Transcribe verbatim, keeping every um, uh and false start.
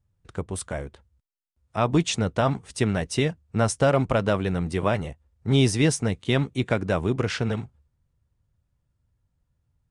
пускают. Обычно там, в темноте, на старом продавленном диване, неизвестно кем и когда выброшенным,